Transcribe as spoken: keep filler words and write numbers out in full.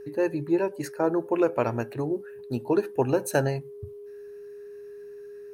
Důležité je vybírat tiskárnu podle parametrů, nikoliv podle ceny.